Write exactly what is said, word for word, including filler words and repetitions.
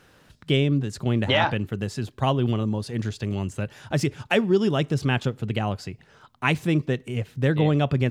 game that's going to happen yeah. for this is probably one of the most interesting ones that I see. I really like this matchup for the Galaxy. I think that if they're going yeah. up against